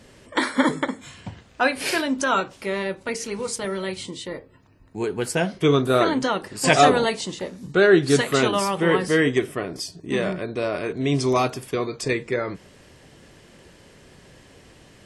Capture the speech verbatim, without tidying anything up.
Oh, Phil and Doug, uh, basically, what's their relationship? What, what's that? Phil and Doug. Phil and Doug. What's Sexual. their relationship? Very good Sexual friends. Very, very good friends. Yeah, mm-hmm. and uh, it means a lot to Phil to take... Um,